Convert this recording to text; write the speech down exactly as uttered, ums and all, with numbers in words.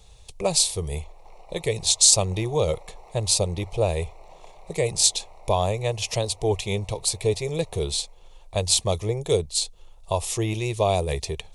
blasphemy against Sunday work and Sunday play, against buying and transporting intoxicating liquors, and smuggling goods are freely violated.